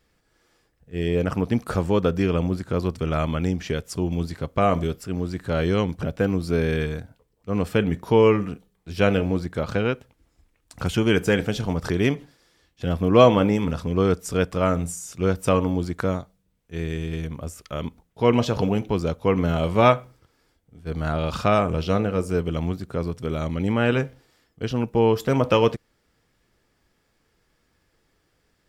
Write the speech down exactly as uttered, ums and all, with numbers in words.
אנחנו נותנים כבוד אדיר למוזיקה הזאת ולאמנים שיצרו מוזיקה פעם ויוצרים מוזיקה היום. מבחינתנו זה לא נופל מכל ז'אנר מוזיקה אחרת. חשוב לי לציין לפני שאנחנו מתחילים, שאנחנו לא אמנים, אנחנו לא יוצרי טרנס, לא יצרנו מוזיקה. אז כל מה שאנחנו אומרים פה זה הכל מהאהבה ומהערכה לז'אנר הזה ולמוזיקה הזאת ולאמנים האלה. ויש לנו פה שתי מטרות.